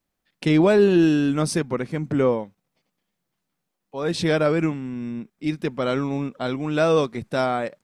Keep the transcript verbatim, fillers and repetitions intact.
Que igual, no sé, por ejemplo, podés llegar a ver un, irte para algún, algún lado que está